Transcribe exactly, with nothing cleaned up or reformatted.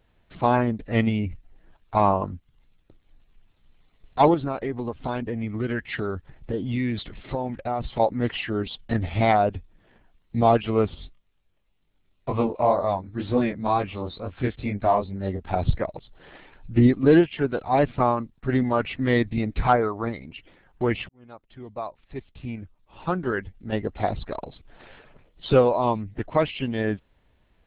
find any, um, I was not able to find any literature that used foamed asphalt mixtures and had modulus of a, or, um, resilient modulus of fifteen thousand megapascals. The literature that I found pretty much made the entire range, which went up to about fifteen hundred megapascals. So um, the question is,